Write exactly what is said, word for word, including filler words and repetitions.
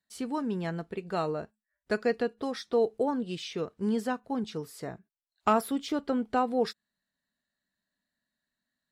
всего меня напрягало, так это то, что он еще не закончился. А с учетом того, что